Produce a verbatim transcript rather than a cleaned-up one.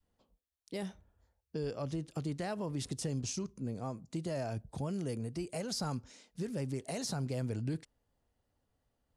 Ja. Øh, og, det, og det er der, hvor vi skal tage en beslutning om, det der grundlæggende, det er alle sammen, ved du hvad, vi vil alle sammen gerne være lykkelige.